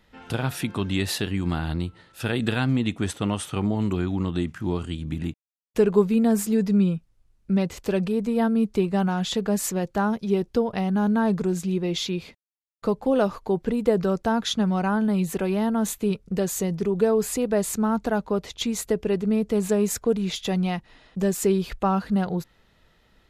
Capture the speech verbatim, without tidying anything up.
Traffico di esseri umani. Fra i drammi di questo nostro mondo è uno dei più orribili. Trgovina z ljudmi. Med tragedijami tega našega sveta je to ena najgrozljivejših. Kako lahko pride do takšne moralne izrojenosti, da se druge osebe smatra kot čiste predmete za izkoriščanje, da se jih pahne v